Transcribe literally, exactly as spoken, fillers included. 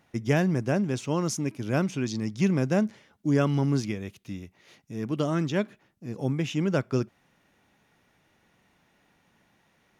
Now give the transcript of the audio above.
gelmeden ve sonrasındaki R E M sürecine girmeden uyanmamız gerektiği. E, bu da ancak on beş yirmi dakikalık